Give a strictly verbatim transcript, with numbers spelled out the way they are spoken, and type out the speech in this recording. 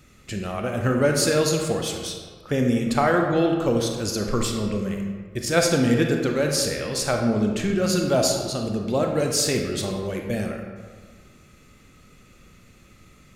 Junauda and her Red Sails enforcers claim the entire Gold Coast as their personal domain. It's estimated that the Red Sails have more than two dozen vessels under the blood-red sabres on a white banner.